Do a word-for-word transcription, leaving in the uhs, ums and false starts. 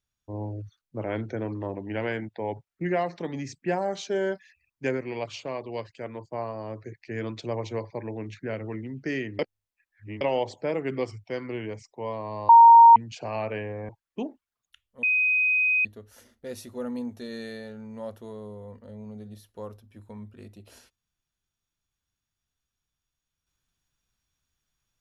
No, veramente non, no, non mi lamento. Più che altro mi dispiace di averlo lasciato qualche anno fa perché non ce la facevo a farlo conciliare con gli impegni. Però spero che da settembre riesco a cominciare. Tu? Capito? Beh, sicuramente il nuoto è uno degli sport più completi.